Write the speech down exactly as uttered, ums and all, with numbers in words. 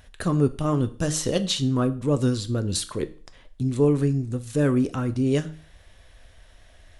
come upon a passage in my brother's manuscript involving the very idea.